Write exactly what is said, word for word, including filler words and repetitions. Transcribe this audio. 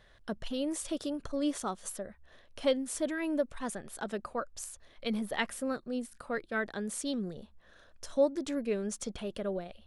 A painstaking police officer, considering the presence of a corpse in his Excellency's courtyard unseemly, told the dragoons to take it away.